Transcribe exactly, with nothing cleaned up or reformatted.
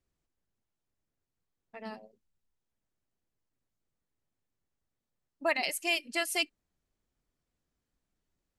Para... Bueno, es que yo sé